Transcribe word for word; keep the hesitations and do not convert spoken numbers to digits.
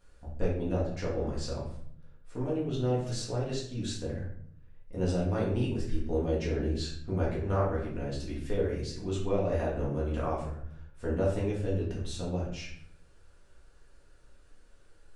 begged me not to trouble myself, for money was not of the slightest use there, and as I might meet with people in my journeys whom I could not recognize to be fairies, it was well I had no money to offer, for nothing offended them so much.